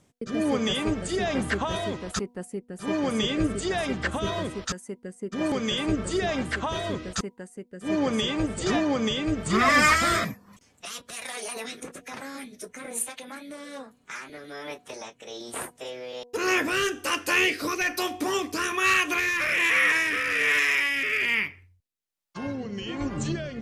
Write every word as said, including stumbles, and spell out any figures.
祝您健康，祝您健康，祝您健康，祝您祝您健康。Eh, perro, ya levanta tu carrón, tu carro se está quemando. Ah, no mames, te la creíste, güey. ¡Levántate, hijo de tu puta madre!